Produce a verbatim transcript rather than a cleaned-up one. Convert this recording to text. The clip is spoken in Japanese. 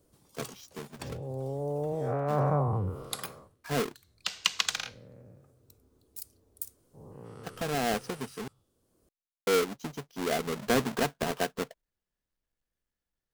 たりしてるので、はい。だからそうですね。えー、一時期あのだいぶガッと上がってた。